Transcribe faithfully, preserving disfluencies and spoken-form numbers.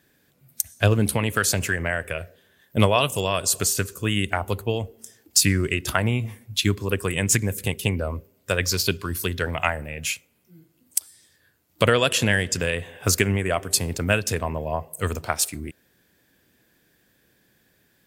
I live in twenty-first century America, and a lot of the law is specifically applicable to a tiny, geopolitically insignificant kingdom that existed briefly during the Iron Age. But our lectionary today has given me the opportunity to meditate on the law over the past few weeks.